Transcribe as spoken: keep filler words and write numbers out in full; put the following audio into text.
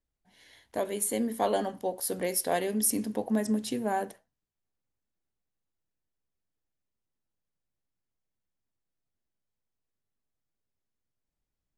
Talvez você me falando um pouco sobre a história, eu me sinta um pouco mais motivada.